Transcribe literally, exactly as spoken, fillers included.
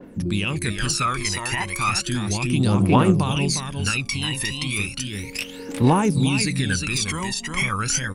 Bianca Pissarro in a cat costume walking on wine bottles, nineteen fifty-eight. Live music in a bistro, Paris.